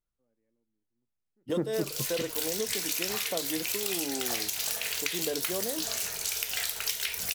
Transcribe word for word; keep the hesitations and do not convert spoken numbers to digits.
Yo te, te recomiendo que si quieres expandir tu, tus inversiones,